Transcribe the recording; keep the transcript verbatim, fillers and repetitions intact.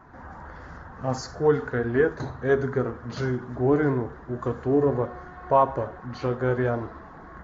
А сколько лет Эдгар J. Горину, у которого папа Джагарян?